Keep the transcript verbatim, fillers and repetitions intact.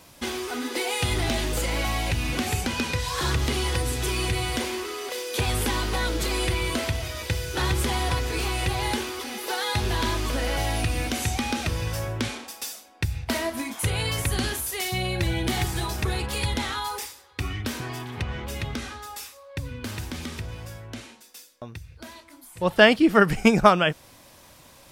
Well, thank you for being on my